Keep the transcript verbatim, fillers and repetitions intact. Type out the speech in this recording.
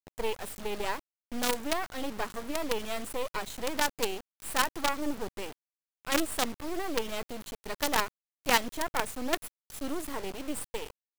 असलेल्या नवव्या आणि दहाव्या लेण्यांचे आश्रयदाते सातवाहन होते आणि संपूर्ण लेण्यातील चित्रकला त्यांच्यापासूनच सुरू झालेली दिसते.